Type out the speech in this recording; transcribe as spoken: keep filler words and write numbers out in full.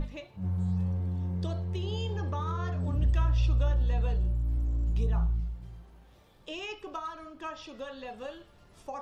थे तो तीन बार उनका शुगर लेवल गिरा। एक बार उनका शुगर लेवल